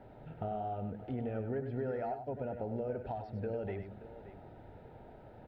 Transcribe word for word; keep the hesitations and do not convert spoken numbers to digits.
Um, you know, ribs really open up a load of possibility.